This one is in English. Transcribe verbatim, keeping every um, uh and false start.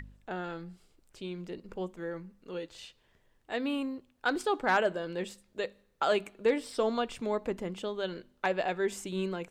um, team didn't pull through, which, I mean, I'm still proud of them. There's, there, like, there's so much more potential than I've ever seen, like,